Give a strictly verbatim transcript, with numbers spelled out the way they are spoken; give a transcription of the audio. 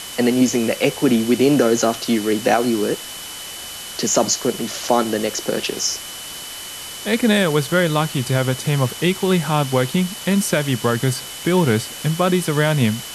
and then using the equity within those after you revalue it to subsequently fund the next purchase. Ekaner was very lucky to have a team of equally hardworking and savvy brokers, builders and buddies around him